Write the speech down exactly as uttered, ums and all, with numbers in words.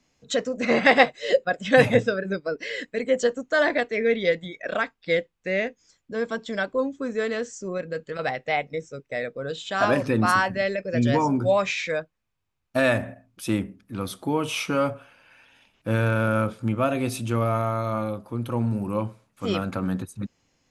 c'è tutta partiamo da questo presupposto, perché c'è tutta la categoria di racchette dove faccio una confusione assurda. Tra- Vabbè, tennis, ok, lo Vabbè, il conosciamo, tennis, padel, cosa ping c'è? pong. Squash. Eh, sì, lo squash, eh, mi pare che si gioca contro un muro, Sì, fondamentalmente. Sì.